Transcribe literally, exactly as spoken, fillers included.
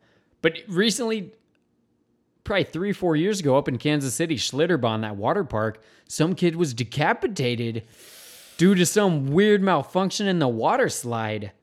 But recently, probably three, four years ago up in Kansas City, Schlitterbahn, that water park, some kid was decapitated due to some weird malfunction in the water slide.